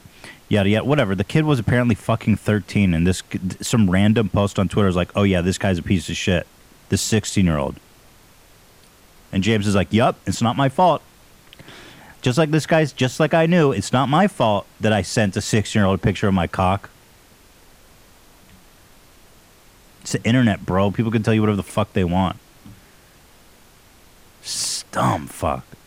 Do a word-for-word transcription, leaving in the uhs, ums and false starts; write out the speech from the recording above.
Yada yada, whatever. The kid was apparently fucking thirteen, and this some random post on Twitter is like, "Oh yeah, this guy's a piece of shit." This sixteen-year-old, and James is like, "Yup, it's not my fault." Just like this guy's, just like I knew, it's not my fault that I sent a sixteen-year-old picture of my cock. It's the internet, bro. People can tell you whatever the fuck they want. Dumb fuck.